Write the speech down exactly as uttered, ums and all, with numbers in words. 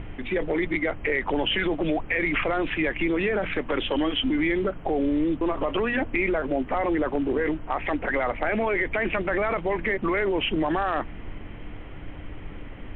policía política, eh, conocido como Eric Francis Aquino Lleras, se personó en su vivienda con una patrulla y la montaron y la condujeron a Santa Clara. Sabemos de que está en Santa Clara porque luego su mamá